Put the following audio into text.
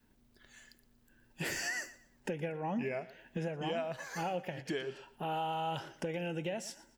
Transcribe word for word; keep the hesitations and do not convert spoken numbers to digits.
Did I get it wrong? Yeah. Is that wrong? Yeah. Ah, okay. You did. Uh, do I get another guess?